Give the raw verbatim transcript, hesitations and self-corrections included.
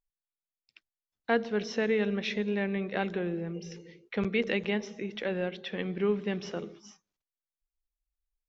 Adversarial machine learning algorithms compete against each other to improve themselves.